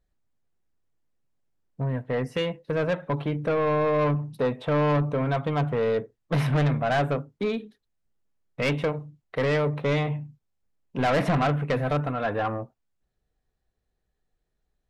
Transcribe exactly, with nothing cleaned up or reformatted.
Uy, ok, sí, pues hace poquito, de hecho, tuve una prima que estuvo en embarazo y, de hecho, creo que la voy a llamar porque hace rato no la llamo.